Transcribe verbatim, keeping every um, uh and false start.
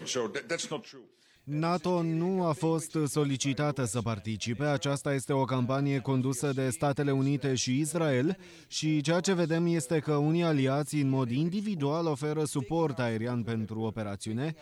NATO nu a fost solicitată să participe. Aceasta este o campanie condusă de Statele Unite și Israel și ceea ce vedem este că unii aliați în mod individual oferă suport aerian pentru operațiune.